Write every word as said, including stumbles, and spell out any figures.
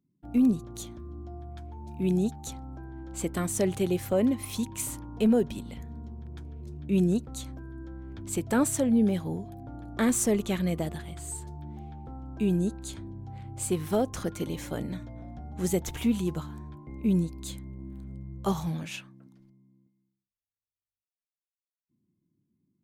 unique. Unique, c'est un seul téléphone fixe et mobile. Unique, c'est un seul numéro, un seul carnet d'adresses. Unique, c'est votre téléphone. Vous êtes plus libre. Unique. Orange.